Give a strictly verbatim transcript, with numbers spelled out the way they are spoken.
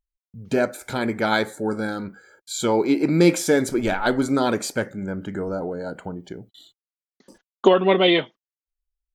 depth kind of guy for them. So it, it makes sense. But yeah, I was not expecting them to go that way at twenty-two. Gordon, what about you?